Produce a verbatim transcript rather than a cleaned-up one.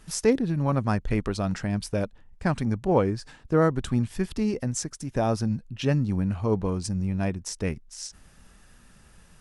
stated in one of my papers on tramps that, counting the boys, there are between fifty and sixty thousand genuine hobos in the United States.